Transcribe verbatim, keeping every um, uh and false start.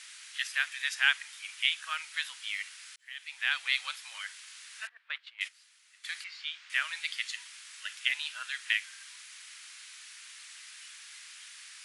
Just after this happened came Akon Grizzlebeard, tramping that way once more. Not by chance, and took his seat down in the kitchen like any other beggar.